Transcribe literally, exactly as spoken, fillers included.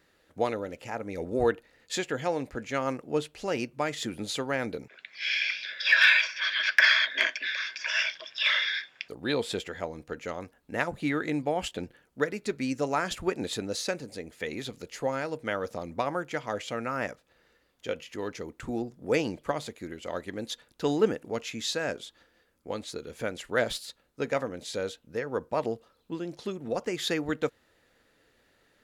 Won her an Academy Award, Sister Helen Prejean was played by Susan Sarandon. You are a son of God, Matthew Ponce. The real Sister Helen Prejean, now here in Boston, ready to be the last witness in the sentencing phase of the trial of marathon bomber Dzhokhar Tsarnaev. Judge George O'Toole weighing prosecutors' arguments to limit what she says. Once the defense rests, the government says their rebuttal will include what they say were